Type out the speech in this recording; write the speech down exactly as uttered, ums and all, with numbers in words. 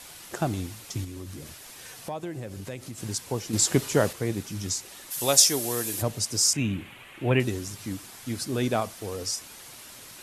coming to you again. Father in heaven, thank you for this portion of Scripture. I pray that you just bless your word and help us to see what it is that you, you've laid out for us